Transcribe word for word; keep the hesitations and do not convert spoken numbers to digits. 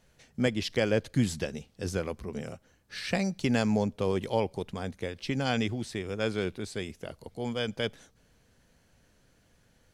Meg is kellett küzdeni ezzel a problémával. Senki nem mondta, hogy alkotmányt kell csinálni, húsz évvel ezelőtt összehívták a konventet,